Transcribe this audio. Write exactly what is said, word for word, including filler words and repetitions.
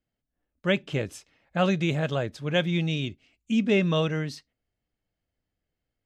brake kits, L E D headlights, whatever you need, eBay Motors.